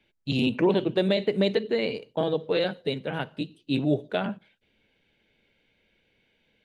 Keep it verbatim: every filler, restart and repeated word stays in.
Y incluso tú te metes, métete cuando puedas, te entras aquí y buscas